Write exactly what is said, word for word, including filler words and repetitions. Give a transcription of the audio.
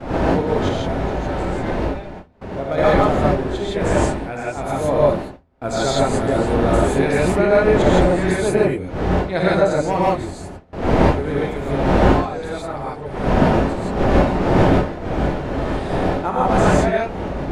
و بیان خودشیست از افراد از شخصیت الله فرست برای شخصیت نمیبر این هدف ما نیست اما مسیحیت